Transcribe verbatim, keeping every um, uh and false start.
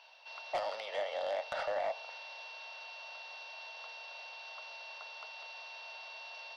I don't need any of that crap.